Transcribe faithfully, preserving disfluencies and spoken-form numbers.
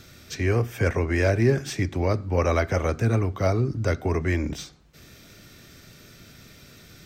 Estació ferroviària situat vora la carretera local de Corbins.